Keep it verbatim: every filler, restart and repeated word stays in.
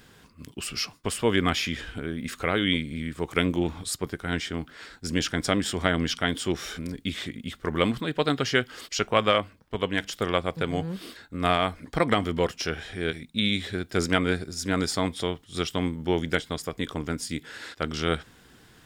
usłyszą. Posłowie nasi i w kraju, i w okręgu spotykają się z mieszkańcami, słuchają mieszkańców, ich, ich problemów, no i potem to się przekłada, podobnie jak cztery lata temu, mhm. na program wyborczy i te zmiany, zmiany są, co zresztą było widać na ostatniej konwencji, także